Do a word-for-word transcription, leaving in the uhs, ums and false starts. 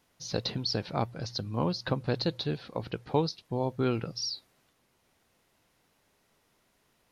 set himself up as the most competitive of the post-war builders.